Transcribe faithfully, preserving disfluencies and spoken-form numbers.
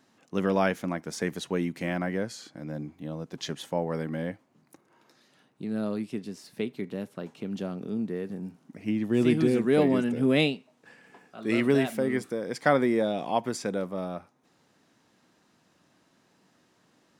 live your life in like the safest way you can, I guess, and then, you know, let the chips fall where they may. You know, you could just fake your death like Kim Jong-un did, and he really see who's did the real one and who ain't. I he really faked that. It's kind of the uh, opposite of uh,